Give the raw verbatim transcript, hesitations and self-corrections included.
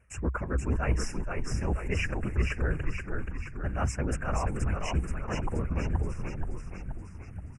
were covered with ice, with ice, no fish, no fish, bird, fish, bird, and thus I was cut off with my cheek, my cheek, my cheek.